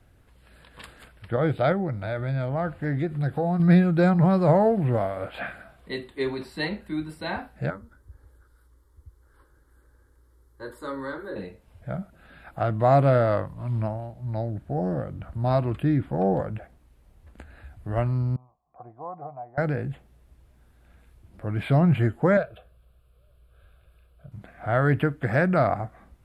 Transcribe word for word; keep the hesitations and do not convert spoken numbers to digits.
Of course, they wouldn't have any luck getting the cornmeal down where the holes was. It it would sink through the sap? Yep. That's some remedy. Yeah. I bought a, an old Ford, Model T Ford. Run pretty good when I got it. Pretty soon she quit. And Harry took the head off.